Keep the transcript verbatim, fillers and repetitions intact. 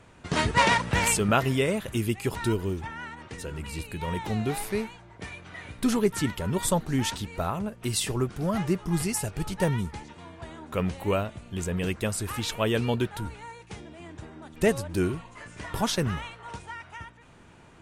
Ils se marièrent et vécurent heureux. Ça n'existe que dans les contes de fées. Toujours est-il qu'un ours en peluche qui parle est sur le point d'épouser sa petite amie. Comme quoi, les Américains se fichent royalement de tout. Ted deux, prochainement.